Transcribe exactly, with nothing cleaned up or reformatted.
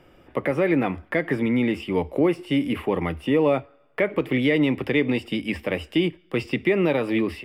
показали нам, как изменились его кости и форма тела, как под влиянием потребностей и страстей постепенно развился